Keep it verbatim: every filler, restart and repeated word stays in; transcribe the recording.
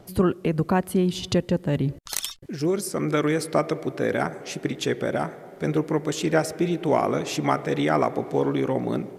Ministrul Educației și Cercetării. Jur să-mi dăruiesc toată puterea și priceperea pentru propășirea spirituală și materială a poporului român,